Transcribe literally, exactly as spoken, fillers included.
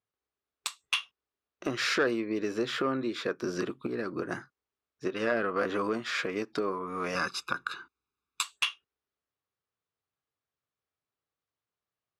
Enshushani ibiri z'eshonda ishatu zirikwiragura ziri aha rubaju rw'eshusho y'entobo ya kitaka.